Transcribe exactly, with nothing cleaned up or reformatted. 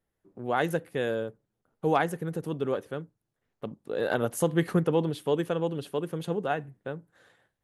وعايزك آه، هو عايزك ان انت تفوت دلوقتي، فاهم؟ طب انا اتصلت بيك وانت برضه مش فاضي، فانا برضه مش فاضي، فمش هرد عادي، فاهم؟